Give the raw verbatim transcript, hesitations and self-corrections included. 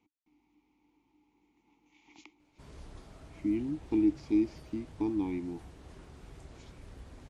фильм полицейский по найму.